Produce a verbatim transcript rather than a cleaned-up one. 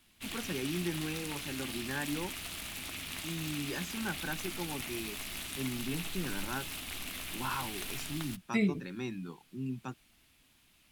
Super Saiyajin de nuevo, o sea, el ordinario, y hace una frase como que en inglés que de verdad, wow, es un impacto Sí, tremendo, un impacto.